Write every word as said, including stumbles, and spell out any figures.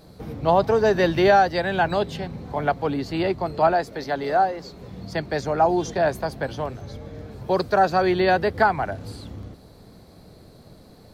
Nosotros desde el día de ayer en la noche, con la policía y con todas las especialidades, se empezó la búsqueda de estas personas por trazabilidad de cámaras.